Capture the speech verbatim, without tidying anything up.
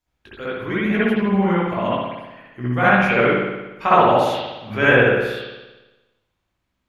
at Green Hills Memorial Park in Rancho Palos Verdes.